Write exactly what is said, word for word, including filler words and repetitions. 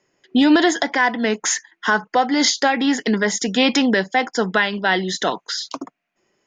Numerous academics have published studies investigating the effects of buying value stocks.